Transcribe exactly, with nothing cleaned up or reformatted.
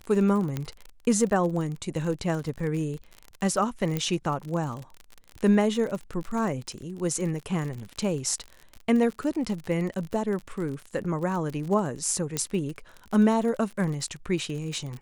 For the moment, Isabelle went to the Hôtel de Paris as often as she thought well. The measure of propriety was in the canon of taste, and there couldn't have been a better proof that morality was, so to speak, a matter of earnest appreciation.